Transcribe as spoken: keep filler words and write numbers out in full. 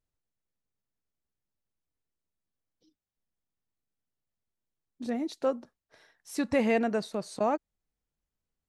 Gente, todo. Se o terreno é da sua sogra,